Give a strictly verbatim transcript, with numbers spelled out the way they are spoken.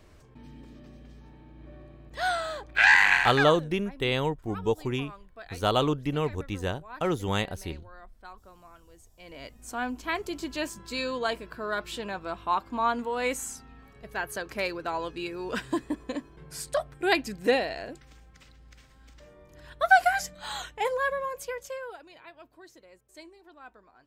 আলাউদ্দিন তেওঁৰ পূৰ্বসূৰী জালালুদ্দিনৰ ভতিজা আৰু জোঁৱাই আছিল। So I'm tempted to just do like a corruption of a Hawkmon voice, if that's okay with all of you. Stop right there. Oh my gosh! And Labramon here too. I mean, I, of course it is. Same thing for Labramon.